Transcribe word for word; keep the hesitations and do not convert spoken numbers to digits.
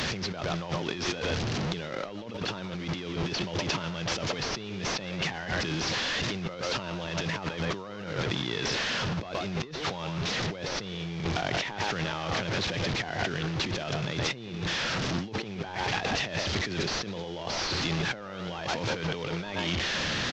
things about the novel is that, you know, a lot of the time when we deal with this multi-timeline stuff, we're seeing the same characters in both timelines and how they've grown over the years. But in this one, we're seeing uh, Catherine, our kind of perspective character in two thousand eighteen, looking back at Tess because of a similar loss in her own life of her daughter Maggie,